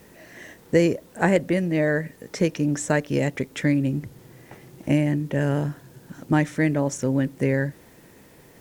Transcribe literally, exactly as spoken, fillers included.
They, I had been there taking psychiatric training, and uh, my friend also went there.